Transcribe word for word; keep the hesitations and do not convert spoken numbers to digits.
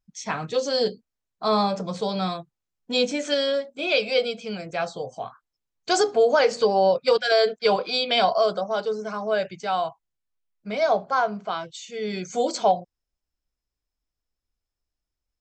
强，就是嗯、呃，怎么说呢？你其实你也愿意听人家说话，就是不会说有的人有一没有二的话，就是他会比较没有办法去服从。